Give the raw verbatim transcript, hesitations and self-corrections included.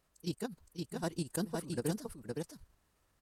Iken, Ike har Iken har Iken på fuglebrettet.